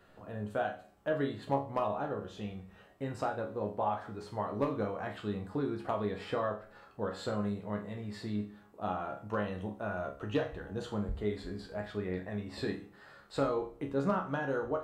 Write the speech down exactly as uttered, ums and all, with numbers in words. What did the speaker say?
And in fact, every smart model I've ever seen, inside that little box with the smart logo actually includes probably a Sharp or a Sony or an N E C uh, brand uh, projector. In this one, the case is actually an N E C. So it does not matter what